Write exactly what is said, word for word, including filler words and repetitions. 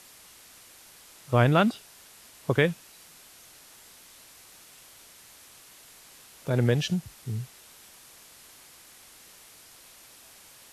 Rheinland? Okay. Deine Menschen? Hm.